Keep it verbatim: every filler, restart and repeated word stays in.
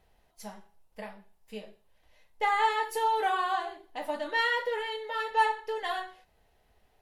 zwei, drei, vier. That's alright, I fought a matter in my bed tonight.